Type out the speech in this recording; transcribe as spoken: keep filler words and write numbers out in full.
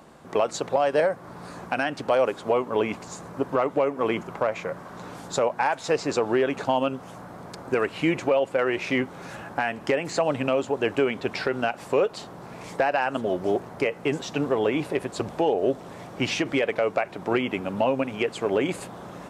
blood supply there, and antibiotics won't relieve, won't relieve the pressure. So abscesses are really common. They're a huge welfare issue, and getting someone who knows what they're doing to trim that foot, that animal will get instant relief. If it's a bull, he should be able to go back to breeding the moment he gets relief.